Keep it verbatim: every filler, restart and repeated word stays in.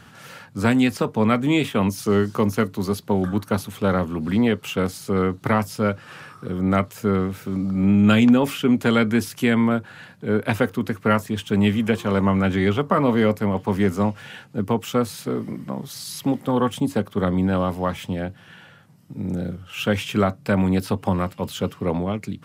za nieco ponad miesiąc koncertu zespołu Budka Suflera w Lublinie przez pracę nad najnowszym teledyskiem. Efektu tych prac jeszcze nie widać, ale mam nadzieję, że panowie o tym opowiedzą poprzez no, smutną rocznicę, która minęła właśnie sześć lat temu, nieco ponad, odszedł Romuald Lipcz.